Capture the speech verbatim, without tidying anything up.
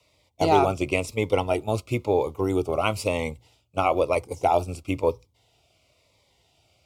everyone's yeah. against me. But I'm like, most people agree with what I'm saying, not what like the thousands of people